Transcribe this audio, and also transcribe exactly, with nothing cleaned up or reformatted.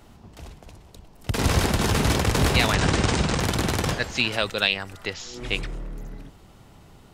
Yeah, why not? Let's see how good I am with this thing.